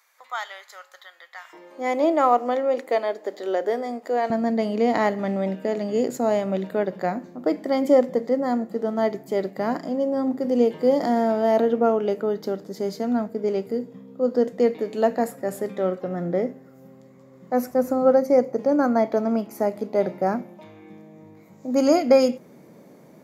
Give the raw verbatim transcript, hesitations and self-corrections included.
പാലൊഴിച്ച് കൊടുത്തിട്ടുണ്ട് കേട്ടോ. ഞാൻ നോർമൽ മിൽക്കാണ് എടുത്തിട്ടുള്ളത്. നിങ്ങൾക്ക് വേണമെന്നുണ്ടെങ്കിൽ ആൽമണ്ട് മിൽക്ക് അല്ലെങ്കിൽ സോയ മിൽക്ക് എടുക്കാം. അപ്പോൾ ഇത്രയും ചേർത്തിട്ട് നമുക്കിതൊന്ന് അടിച്ചെടുക്കാം. ഇനി നമുക്കിതിലേക്ക് വേറൊരു ബൗളിലേക്ക് ഒഴിച്ചു കൊടുത്ത ശേഷം നമുക്കിതിലേക്ക് കുതിർത്തി എടുത്തിട്ടുള്ള കസ്കസ് ഇട്ട് കൊടുക്കുന്നുണ്ട്. കസ്കസും കൂടെ ചേർത്തിട്ട് നന്നായിട്ടൊന്ന് മിക്സ് ആക്കിയിട്ടെടുക്കാം. ഇതിൽ ഡേറ്റ്